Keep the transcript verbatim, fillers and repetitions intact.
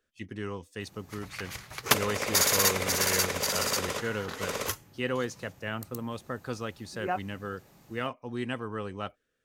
Sheepadoodle Facebook groups, and we always see the photos and videos and stuff, so we should have. But he had always kept down for the most part, because, like you said, yep. we never we all we never really left